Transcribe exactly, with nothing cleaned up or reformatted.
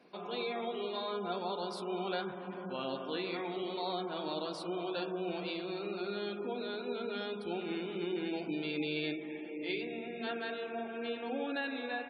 أطيعوا الله ورسوله وأطيعوا الله ورسوله إن كنتم مؤمنين إنما المؤمنون الذين